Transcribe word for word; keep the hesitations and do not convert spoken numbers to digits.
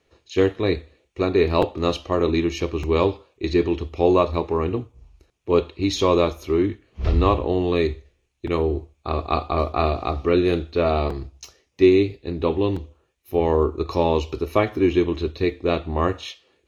Certainly, plenty of help, and that's part of leadership as well. He's able to pull that help around him. But he saw that through, and not only, you know, a, a, a, a brilliant um, day in Dublin for the cause, but the fact that he was able to take that march